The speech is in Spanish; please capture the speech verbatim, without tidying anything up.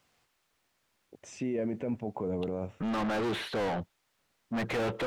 Sí, a mí tampoco, la verdad. No me gustó. Me quedó todo